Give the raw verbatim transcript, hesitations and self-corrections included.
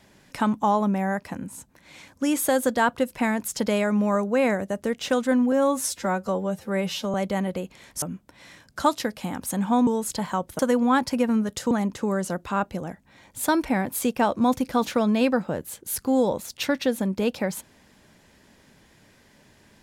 become all Americans. Lee says adoptive parents today are more aware that their children will struggle with racial identity. So, culture camps and home schools to help them, so they want to give them the tool, and tours are popular. Some parents seek out multicultural neighborhoods, schools, churches, and daycare centers.